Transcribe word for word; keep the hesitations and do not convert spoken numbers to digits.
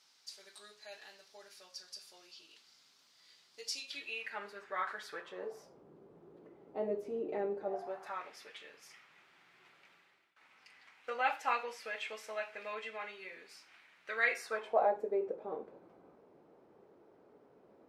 for the group head and the portafilter to fully heat. The T Q E comes with rocker switches, and the T M comes with toggle switches. The left toggle switch will select the mode you want to use. The right switch will activate the pump.